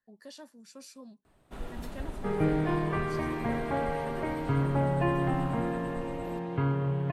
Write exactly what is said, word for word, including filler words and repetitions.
وكشفوا وشوشهم لما كانوا في الفيلم.